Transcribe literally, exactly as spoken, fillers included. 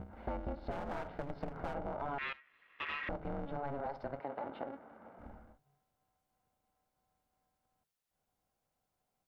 Thank you so much for this incredible honor. Hope you enjoy the rest of the convention.